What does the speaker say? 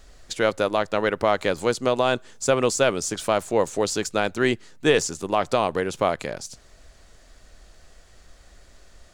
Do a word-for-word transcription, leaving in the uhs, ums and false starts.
Straight off that Locked On Raider podcast voicemail line, seven oh seven, six five four, four six nine three. This is the Locked On Raiders podcast.